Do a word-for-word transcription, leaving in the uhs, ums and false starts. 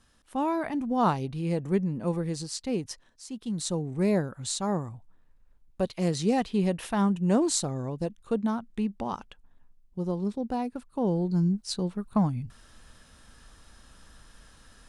Far and wide he had ridden over his estates, seeking so rare a sorrow. But as yet he had found no sorrow that could not be bought with a little bag of gold and silver coin.